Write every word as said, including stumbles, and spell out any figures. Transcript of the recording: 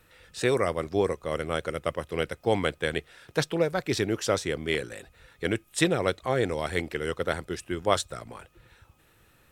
seuraavan vuorokauden aikana tapahtuneita kommentteja, niin tästä tulee väkisin yksi asia mieleen. Ja nyt sinä olet ainoa henkilö, joka tähän pystyy vastaamaan.